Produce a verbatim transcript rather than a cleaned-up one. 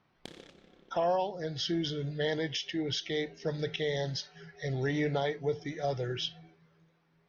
Carl and Susan manage to escape from the cans and reunite with the others.